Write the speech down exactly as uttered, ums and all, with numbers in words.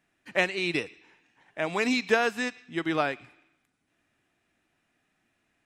and eat it. And when he does it, you'll be like,